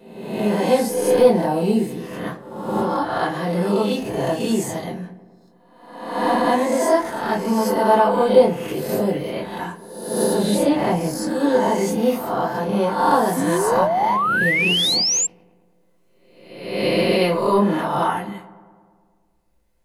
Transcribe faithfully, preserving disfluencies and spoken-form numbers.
Jag är hemskt spända och nyfikna. Och pappan hade något viktigt att visa dem. Han hade sagt att vi måste vara ordentligt förberedda. Så för säkerhets skull hade Sniffa tagit ner alla sina skatter i en ryggsäck. Välkomna barn.